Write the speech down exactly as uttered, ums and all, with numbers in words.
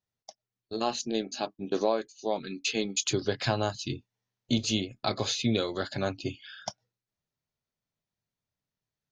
Last names have been derived from and changed to Recanati, for example Agostino Recanati.